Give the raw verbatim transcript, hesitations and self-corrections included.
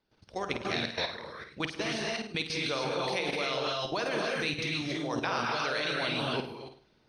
porting category, which then makes you go, okay, well, whether they do or not, whether anyone